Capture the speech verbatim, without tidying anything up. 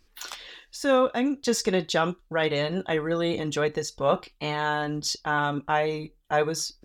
So I'm just going to jump right in. I really enjoyed this book, and um, I I was